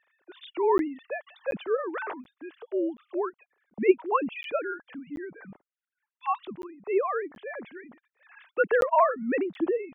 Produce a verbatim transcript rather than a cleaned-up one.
The stories that center around this old fort make one shudder to hear them. Possibly they are exaggerated, but there are many today